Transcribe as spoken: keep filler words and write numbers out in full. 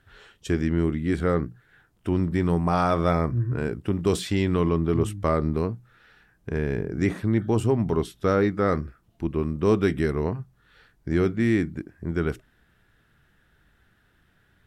και δημιουργήσαν τούν την ομάδα, mm-hmm. ε, τούν το σύνολο τέλος mm-hmm. πάντων, ε, δείχνει πόσο μπροστά ήταν που τον τότε καιρό, διότι την τελευταία